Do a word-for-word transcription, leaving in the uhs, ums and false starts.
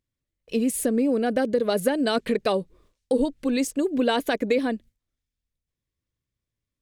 ਇਸ ਸਮੇਂ ਉਨ੍ਹਾਂ ਦਾ ਦਰਵਾਜ਼ਾ ਨਾ ਖੜਕਾਓ। ਉਹ ਪੁਲਿਸ ਨੂੰ ਬੁਲਾ ਸਕਦੇ ਹਨ।